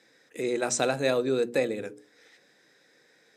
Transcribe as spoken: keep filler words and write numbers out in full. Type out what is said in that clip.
eh, las salas de audio de Telegram.